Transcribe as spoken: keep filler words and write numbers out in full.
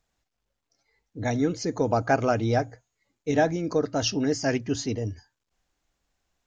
Gainontzeko bakarlariak eraginkortasunez aritu ziren.